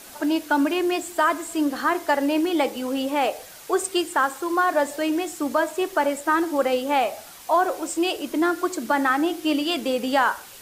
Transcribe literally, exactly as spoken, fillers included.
अपने कमरे में साज श्रृंगार करने में लगी हुई है। उसकी सासू माँ रसोई में सुबह से परेशान हो रही है और उसने इतना कुछ बनाने के लिए दे दिया